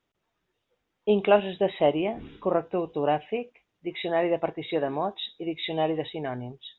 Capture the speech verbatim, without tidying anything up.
Incloses de sèrie, corrector ortogràfic, diccionari de partició de mots i diccionari de sinònims.